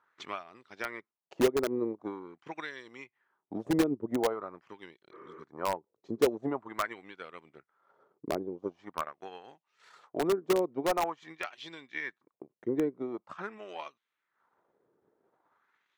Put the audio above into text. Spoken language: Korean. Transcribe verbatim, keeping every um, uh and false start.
있지만 가장 기억에 남는 그 프로그램이 웃으면 복이 와요라는 프로그램이거든요. 진짜 웃으면 복이 많이 옵니다, 여러분들. 많이 좀 웃어주시기 바라고. 오늘 저 누가 나오시는지 아시는지 굉장히 그 탈모와